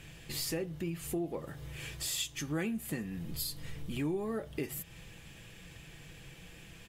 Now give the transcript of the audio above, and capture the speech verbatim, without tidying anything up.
said before, strengthens your